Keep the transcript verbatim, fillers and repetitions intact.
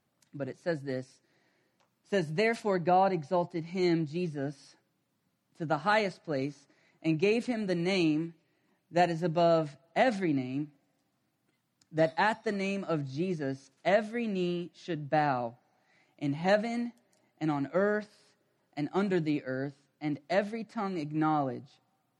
But it says this, it says, therefore God exalted him, Jesus, to the highest place and gave him the name that is above every name, that at the name of Jesus every knee should bow in heaven and on earth and under the earth, and every tongue acknowledge